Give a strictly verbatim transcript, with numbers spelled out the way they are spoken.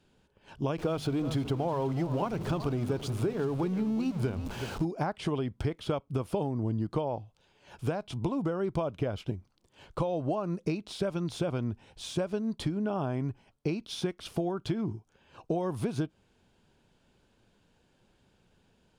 Like us at Into Tomorrow, you want a company that's there when you need them, who actually picks up the phone when you call. That's Blueberry Podcasting. Call one eight seven seven, seven two nine, eight six four two or visit